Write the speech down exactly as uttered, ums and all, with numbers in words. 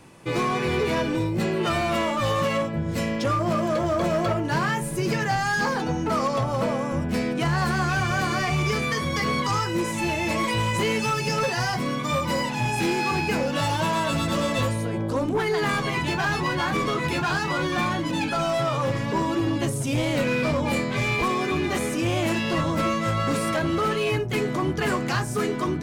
Encontré el ocaso, encontré